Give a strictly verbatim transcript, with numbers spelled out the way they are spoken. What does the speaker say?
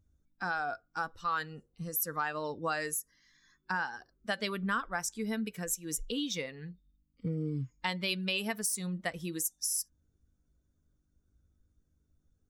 uh, upon his survival was uh, that they would not rescue him because he was Asian. Mm. And they may have assumed that he was